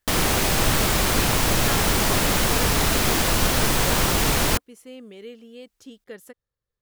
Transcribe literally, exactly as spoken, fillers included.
اسے میرے لیے ٹھیک کر سکتے